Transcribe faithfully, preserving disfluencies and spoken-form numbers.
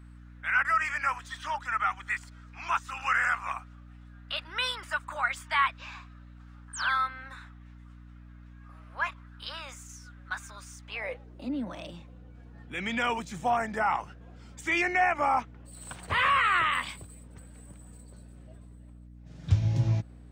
And I don't even know what you're talking about with this muscle whatever. It means, of course, that... Um... What is muscle spirit, anyway? Let me know what you find out. See you never! Ah!